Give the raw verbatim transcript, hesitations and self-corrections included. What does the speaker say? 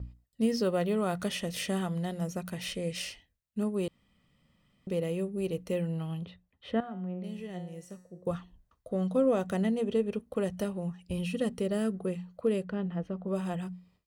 N'eizooba ry'orwakashatu shaaha munaana z'akasheeshe n'obwire embeera y'obwire terinungi shaaha mwenda enjura neeza kugwa konka orwakana n'ebiro ebirikukurataho enjura teragwe kureka nihaza kuba hara